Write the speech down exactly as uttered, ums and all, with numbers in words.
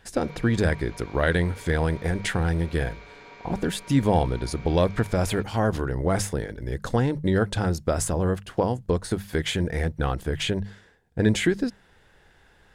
It's done three decades of writing, failing, and trying again. Author Steve Almond is a beloved professor at Harvard and Wesleyan and the acclaimed New York Times bestseller of twelve books of fiction and nonfiction. And in truth,